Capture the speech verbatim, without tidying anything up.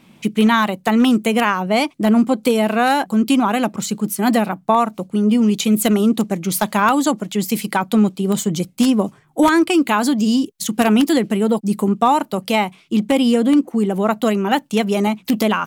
disciplinare talmente grave da non poter continuare la prosecuzione del rapporto, quindi un licenziamento per giusta causa o per giustificato motivo soggettivo, o anche in caso di superamento del periodo di comporto, che è il periodo in cui il lavoratore in malattia viene tutelato.